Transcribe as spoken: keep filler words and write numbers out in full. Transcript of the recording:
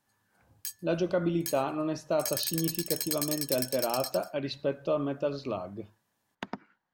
La giocabilità non è stata significativamente alterata rispetto a Metal Slug.